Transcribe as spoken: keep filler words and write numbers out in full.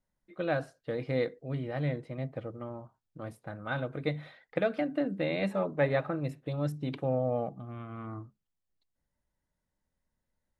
películas, yo dije, uy, dale, el cine de terror no, no es tan malo, porque creo que antes de eso veía con mis primos tipo, mm,